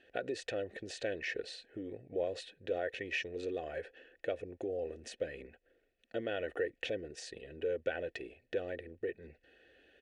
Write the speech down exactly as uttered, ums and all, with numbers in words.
At this time Constantius, who, whilst Diocletian was alive, governed Gaul and Spain, a man of great clemency and urbanity, died in Britain.